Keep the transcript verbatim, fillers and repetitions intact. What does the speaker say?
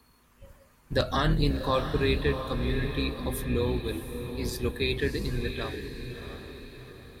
The unincorporated community of Lowville is located in the town.